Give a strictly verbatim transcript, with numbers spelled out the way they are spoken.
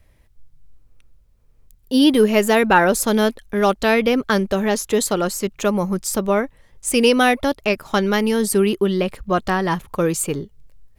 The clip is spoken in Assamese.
ই দুহেজাৰ বাৰ চনত ৰটাৰডেম আন্তঃৰাষ্ট্ৰীয় চলচ্চিত্ৰ মহোৎসৱৰ চিনেমাৰ্টত এক সন্মানীয় জুৰী উল্লেখ বঁটা লাভ কৰিছিল।